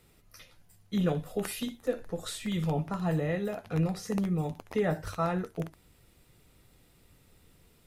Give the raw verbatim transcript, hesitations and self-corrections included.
Il en profite pour suivre en parallèle un enseignement théâtral au